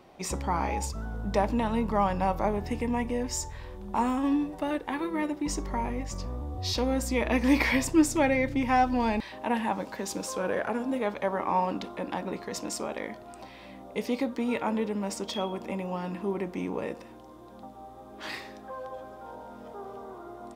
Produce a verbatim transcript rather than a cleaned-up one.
Be surprised. Definitely growing up, I would pick in my gifts, um, but I would rather be surprised. Show us your ugly Christmas sweater if you have one. I don't have a Christmas sweater. I don't think I've ever owned an ugly Christmas sweater. If you could be under the mistletoe with anyone, who would it be with?